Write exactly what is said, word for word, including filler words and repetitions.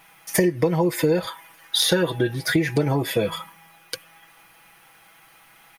Estelle Bonhoeffer, sœur de Dietrich Bonhoeffer.